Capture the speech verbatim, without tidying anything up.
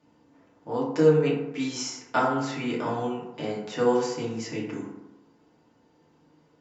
Walter Makepeace Ang Swee Aun and Choor Singh Sidhu